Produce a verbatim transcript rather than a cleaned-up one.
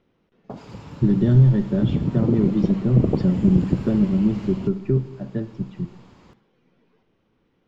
Le dernier étage permet aux visiteurs d'observer une vue panoramique de Tokyo à d'altitude.